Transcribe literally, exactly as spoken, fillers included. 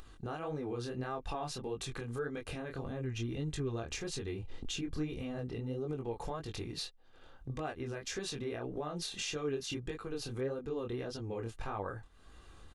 Not only was it now possible to convert mechanical energy into electricity cheaply and in illimitable quantities, but electricity at once showed its ubiquitous availability as a mode of power.